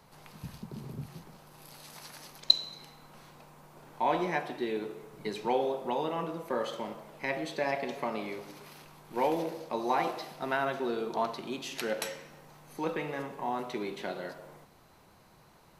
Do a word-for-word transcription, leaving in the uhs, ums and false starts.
All you have to do is roll, roll it onto the first one, have your stack in front of you, roll a light amount of glue onto each strip, flipping them onto each other.